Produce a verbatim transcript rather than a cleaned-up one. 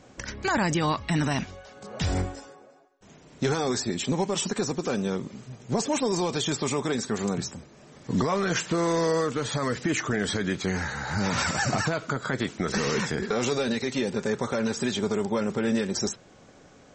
на радіо ен ве. Євген Олексійович, ну, по-перше, таке запитання. Вас можна називати чисто вже українським журналістом? Главное, что это самое, в печку не садите. А так, как хотите, называйте. Ожидания какие от этой эпохальной встречи, которая буквально понедельник состоялась?